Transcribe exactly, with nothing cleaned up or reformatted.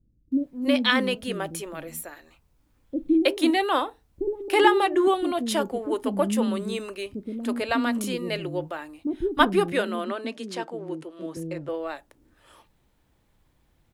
Ne ane gima timore sani. E kindeno, kela maduong' nochako wuotho kochomo nyimgi, to kela matin ne luwo bang'e. Mapiyo piyo nono ne gichako wuotho mos e dho wath.